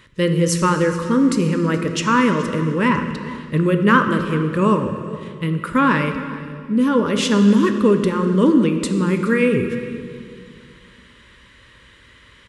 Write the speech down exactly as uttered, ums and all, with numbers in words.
Then his father clung to him like a child and wept, and would not let him go, and cried, "Now I shall not go down lonely to my grave."